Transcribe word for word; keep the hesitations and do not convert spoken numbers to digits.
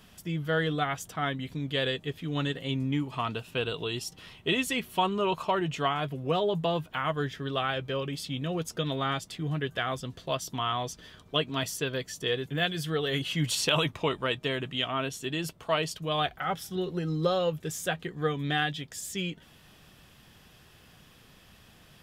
It's the very last time you can get it if you wanted a new Honda Fit at least. It is a fun little car to drive, well above average reliability, so you know it's going to last two hundred thousand plus miles like my Civics did. And that is really a huge selling point right there, to be honest. It is priced well. I absolutely love the second row Magic seat.